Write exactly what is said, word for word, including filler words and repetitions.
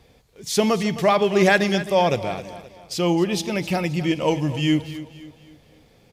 Some of you probably hadn't even thought about it. So we're just going to kind of give you an overview.